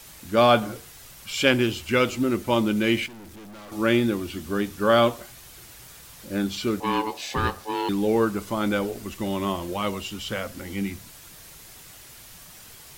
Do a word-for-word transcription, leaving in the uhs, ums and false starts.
God sent his judgment upon the nation. It did not rain. There was a great drought. And so the Lord to find out what was going on. Why was this happening? And he